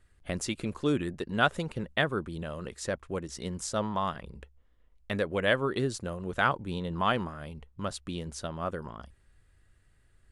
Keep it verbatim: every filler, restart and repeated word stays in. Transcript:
Hence he concluded that nothing can ever be known except what is in some mind, and that whatever is known without being in my mind must be in some other mind.